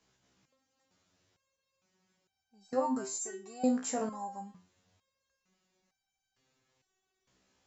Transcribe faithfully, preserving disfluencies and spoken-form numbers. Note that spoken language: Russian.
йога с сергеем черновым